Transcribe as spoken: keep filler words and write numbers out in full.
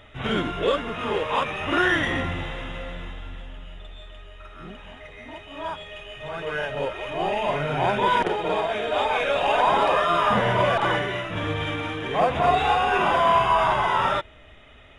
ワングスを発プレイ。